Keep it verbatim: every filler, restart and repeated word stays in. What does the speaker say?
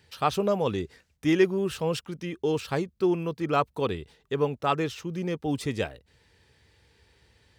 শাসনামলে তেলুগু সংস্কৃতি ও সাহিত্য উন্নতি লাভ করে এবং তাদের সুদিনে পৌঁছে যায়।